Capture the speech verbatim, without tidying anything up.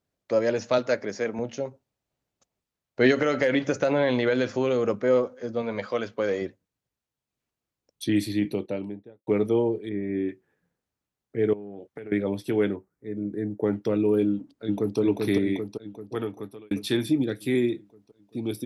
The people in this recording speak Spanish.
todavía les falta crecer mucho. Pero yo creo que ahorita estando en el nivel del fútbol europeo es donde mejor les puede ir. Sí, sí, sí, totalmente de acuerdo. eh, pero, pero digamos que bueno, en, en cuanto a lo del, en cuanto a lo que, bueno, en cuanto a lo del Chelsea, mira que si no estoy